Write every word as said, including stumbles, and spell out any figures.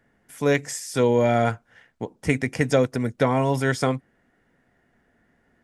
Netflix, so uh, we'll take the kids out to McDonald's or something.